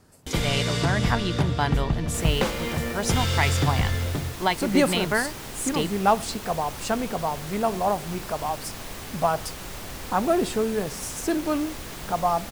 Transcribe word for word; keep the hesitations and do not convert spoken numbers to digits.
Today to learn how you can bundle and save with a personal price plan. Like so a good neighbor, you know, we love shish kebab, shami kebab, we love a lot of meat kebabs, but I'm going to show you a simple kebab